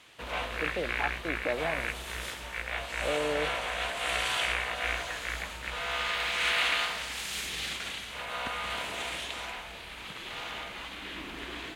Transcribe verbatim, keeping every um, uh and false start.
เป็นเศษพลาสติกแต่ว่าเออ